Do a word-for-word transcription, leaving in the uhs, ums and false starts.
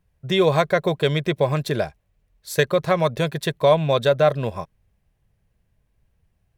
ଦି ଓହାକାକୁ କେମିତି ପହଞ୍ଚିଲା, ସେକଥା ମଧ୍ୟ କିଛି କମ୍ ମଜାଦାର ନୁହଁ ।